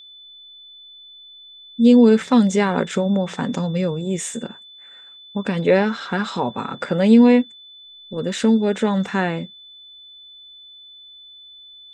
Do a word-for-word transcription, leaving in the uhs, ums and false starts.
因为放假了，周末反倒没有意思的。我感觉还好吧，可能因为我的生活状态